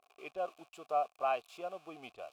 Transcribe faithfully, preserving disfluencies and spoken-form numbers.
এটার উচ্চতা প্রায় ছিয়ানব্বই মিটার।